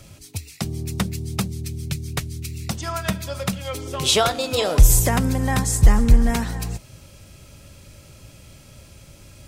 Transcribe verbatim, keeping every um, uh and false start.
Johnny News. Stamina, stamina.